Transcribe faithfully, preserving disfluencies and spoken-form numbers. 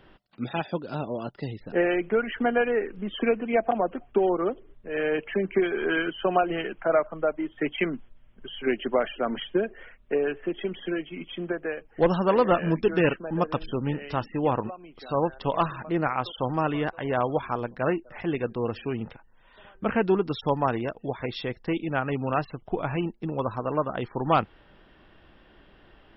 maxaa xog ah oo aad ka haysaa? Ee, görüşmeleri bir süredir yapamadık, doğru. Ee, çünkü e, Somali tarafında bir seçim süreci başlamıştı. Ee, seçim süreci içinde de wadahadallada muddo dheer ma qabsoomin, taasi waa run, sababtoo ah dhinaca Soomaaliya ayaa waxaa la galay xilliga doorashooyinka. Marka dawladda Soomaaliya waxay sheegtay inaanay munaasab ku ahayn in wadahadallada ay furmaan